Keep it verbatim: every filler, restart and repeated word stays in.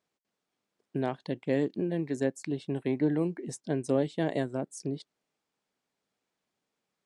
Nach der geltenden gesetzlichen Regelung ist ein solcher Ersatz nicht